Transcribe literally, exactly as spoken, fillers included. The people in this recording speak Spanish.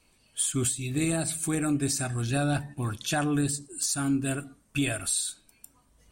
Sus ideas fueron desarrolladas por Charles Sanders Peirce.